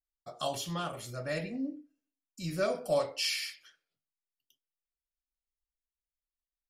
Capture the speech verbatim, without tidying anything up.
als mars de Bering i d'Okhotsk.